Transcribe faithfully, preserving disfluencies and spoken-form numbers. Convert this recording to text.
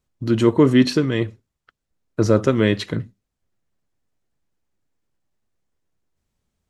Do Djokovic também. Exatamente, cara.